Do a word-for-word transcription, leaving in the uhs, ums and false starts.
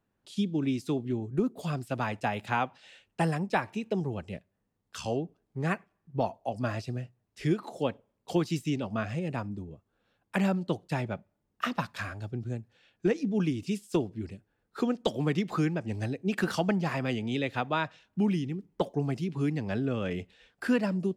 ขี้บุหรี่สูบอยู่ด้วยความสบายใจครับแต่หลังจากที่ตำรวจเนี่ยเขางัดเบาะออกมาใช่ไหมถือขวดโคชิซีนออกมาให้อดัมดูอดัมตกใจแบบอ้าปากค้างครับเพื่อนๆและอีบุหรี่ที่สูบอยู่เนี่ยคือมันตกลงไปที่พื้นแบบอย่างนั้นเลยนี่คือเขาบรรยายมาอย่างนี้เลยครับว่าบุหรี่นี่มันตกลงไปที่พื้นอย่างนั้นเลยคืออดัมดู